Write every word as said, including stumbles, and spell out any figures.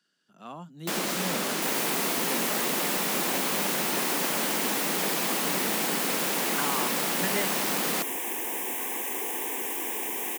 Ja, ni Ja, men det...